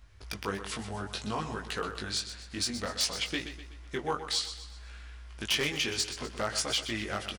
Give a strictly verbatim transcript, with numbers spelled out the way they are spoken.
the break from word to non-word characters using backslash b. It works. The change is to put backslash b after